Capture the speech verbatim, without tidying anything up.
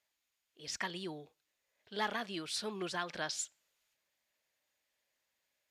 És Caliu. La ràdio som nosaltres.